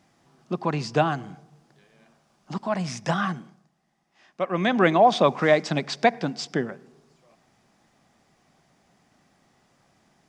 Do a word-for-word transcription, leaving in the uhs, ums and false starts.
Look what he's done. Look what he's done. But remembering also creates an expectant spirit.